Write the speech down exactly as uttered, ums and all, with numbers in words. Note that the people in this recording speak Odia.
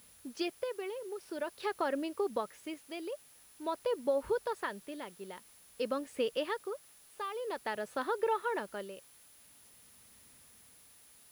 ଯେତେବେଳେ ମୁଁ ସୁରକ୍ଷାକର୍ମୀଙ୍କୁ ବକ୍ସିସ୍ ଦେଲି, ମୋତେ ବହୁତ ଶାନ୍ତି ଲାଗିଲା ଏବଂ ସେ ଏହାକୁ ଶାଳୀନତାର ସହ ଗ୍ରହଣ କଲେ।